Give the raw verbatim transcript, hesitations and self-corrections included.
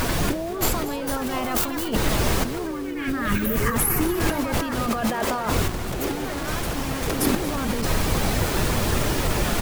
बहुत समय लगाएर पनि यो महिनामा हामीले खासै प्रगति नगर्दा त